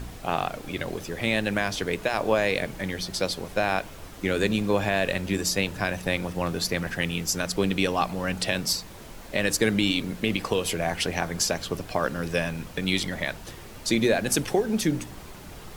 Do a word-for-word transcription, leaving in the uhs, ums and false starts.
uh, you know, with your hand and masturbate that way, and, and you're successful with that, you know, then you can go ahead and do the same kind of thing with one of those stamina trainings, and that's going to be a lot more intense, and it's going to be maybe closer to actually having sex with a partner than than using your hand. So you do that, and it's important to